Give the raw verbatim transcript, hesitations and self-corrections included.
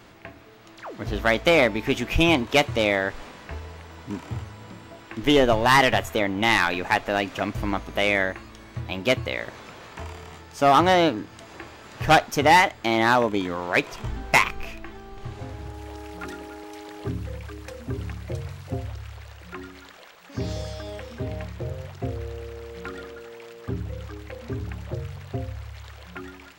which is right there, because you can't get there via the ladder that's there now. You have to like jump from up there and get there. So I'm gonna cut to that, and I will be right back.